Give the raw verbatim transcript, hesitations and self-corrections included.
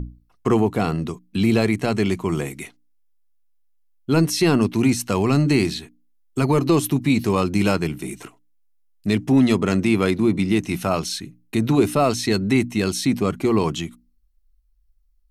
provocando l'ilarità delle colleghe. L'anziano turista olandese la guardò stupito al di là del vetro. Nel pugno brandiva i due biglietti falsi che due falsi addetti al sito archeologico